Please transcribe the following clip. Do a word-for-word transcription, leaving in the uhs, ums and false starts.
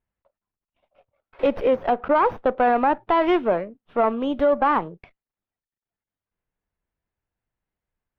It is across the Parramatta River from Meadowbank.